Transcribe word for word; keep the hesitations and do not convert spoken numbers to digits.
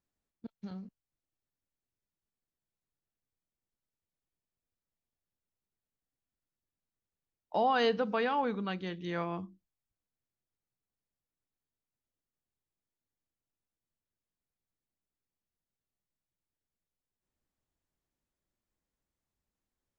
Hı. O evde bayağı uyguna geliyor.